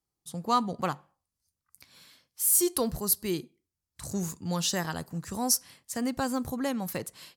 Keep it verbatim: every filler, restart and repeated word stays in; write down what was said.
son coin. Bon, voilà. Si ton prospect trouve moins cher à la concurrence, ça n'est pas un problème en fait.